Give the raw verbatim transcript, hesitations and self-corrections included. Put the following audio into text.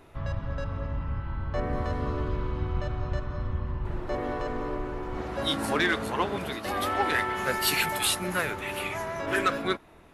이 거리를 걸어본 적이 진짜 처음이야. 난 지금도 신나요 되게. 맨날 공연